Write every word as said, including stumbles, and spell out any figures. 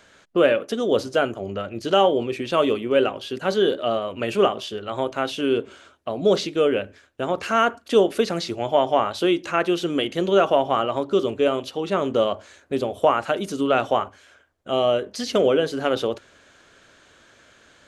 对，这个我是赞同的。你知道我们学校有一位老师，他是呃美术老师，然后他是呃墨西哥人，然后他就非常喜欢画画，所以他就是每天都在画画，然后各种各样抽象的那种画，他一直都在画。呃，之前我认识他的时候，